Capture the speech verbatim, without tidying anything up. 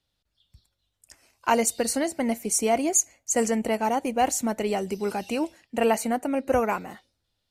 A les persones beneficiàries se'ls entregarà divers material divulgatiu relacionat amb el programa.